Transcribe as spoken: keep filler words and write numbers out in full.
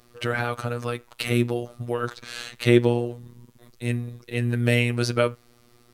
or how kind of like cable worked. Cable in in the main was about